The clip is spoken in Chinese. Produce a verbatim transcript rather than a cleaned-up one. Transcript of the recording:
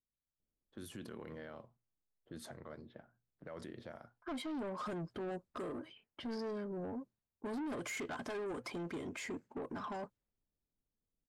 就是去德国应该要就是参观一下，了解一下。好像有很多个诶，就是我我是没有去啦，但是我听别人去过，然后